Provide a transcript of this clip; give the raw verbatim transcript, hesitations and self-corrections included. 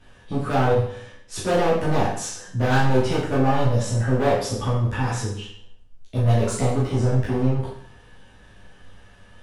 He cried, "Spread out the nets, that I may take the lioness and her whelps upon the passage," and then extended his unpitying